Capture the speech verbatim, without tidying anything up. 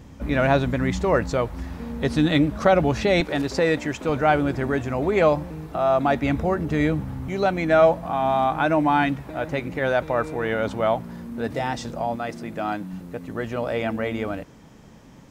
You know, it hasn't been restored. So it's in incredible shape, and to say that you're still driving with the original wheel uh, might be important to you. You let me know. Uh, I don't mind uh, taking care of that part for you as well. The dash is all nicely done. Got the original A M radio in it.